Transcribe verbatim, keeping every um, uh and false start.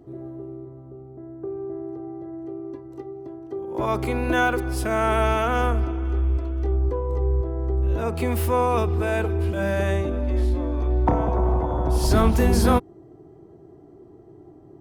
Walking out of town, looking for a better place. Something's on